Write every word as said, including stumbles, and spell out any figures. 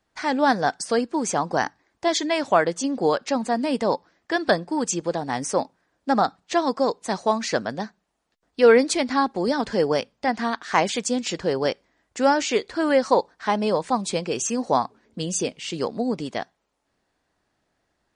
太乱了，所以不想管。但是那会儿的金国正在内斗，根本顾及不到南宋。那么赵构在慌什么呢？有人劝他不要退位，但他还是坚持退位，主要是退位后还没有放权给新皇，明显是有目的的。